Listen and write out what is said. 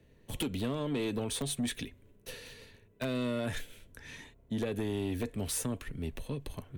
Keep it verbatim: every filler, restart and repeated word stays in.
porte bien, mais dans le sens musclé. Euh, il a des vêtements simples mais propres,